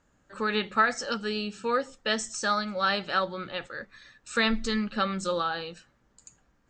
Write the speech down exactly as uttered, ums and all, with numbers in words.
Recorded parts of the fourth best-selling live album ever, "Frampton Comes Alive".